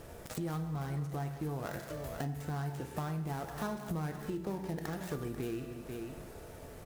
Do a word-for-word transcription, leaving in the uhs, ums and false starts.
young minds like yours, and try to find out how smart people can actually be.